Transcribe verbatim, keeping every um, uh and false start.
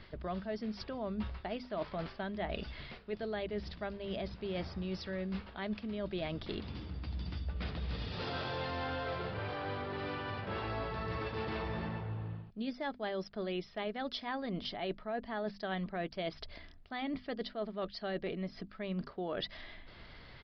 The Broncos and Storm face off on Sunday. With the latest from the S B S Newsroom, I'm Camille Bianchi. New South Wales Police say they'll challenge a pro-Palestine protest planned for the twelfth of October in the Supreme Court.